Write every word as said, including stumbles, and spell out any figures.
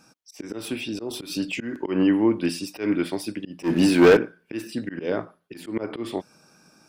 Ces insuffisances se situent au niveau des systèmes de sensibilité visuelle, vestibulaire et somato-sensible.